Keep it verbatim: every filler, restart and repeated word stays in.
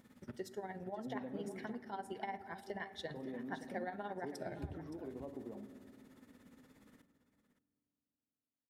destroying one Japanese kamikaze aircraft in action at Karema Reto.